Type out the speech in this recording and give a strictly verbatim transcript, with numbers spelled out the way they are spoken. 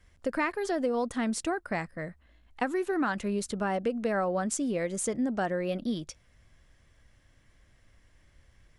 The crackers are the old-time store cracker. Every Vermonter used to buy a big barrel once a year to sit in the buttery and eat.